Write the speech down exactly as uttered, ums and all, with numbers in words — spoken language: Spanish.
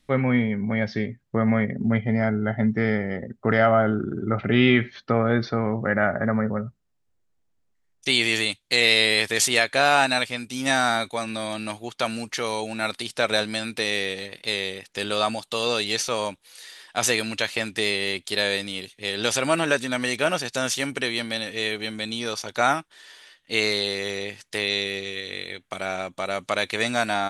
Fue muy, muy así, fue muy, muy genial. La gente coreaba el- los riffs, todo eso, era, era muy bueno. Sí, sí, sí. Eh, decía, acá en Argentina, cuando nos gusta mucho un artista, realmente eh, este, lo damos todo y eso hace que mucha gente quiera venir. Eh, los hermanos latinoamericanos están siempre bienven- eh, bienvenidos acá, eh, este, para, para, para que vengan